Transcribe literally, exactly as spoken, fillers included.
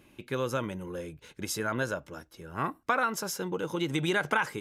kilo za minulej, když si nám nezaplatil. Hm? Paránca sem bude chodit vybírat prachy.